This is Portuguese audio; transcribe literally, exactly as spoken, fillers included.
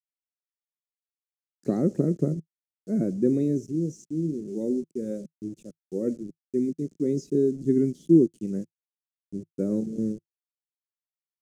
Claro, claro, claro. É, de manhãzinha, assim, logo que a gente acorda, tem muita influência do Rio Grande do Sul aqui, né. Então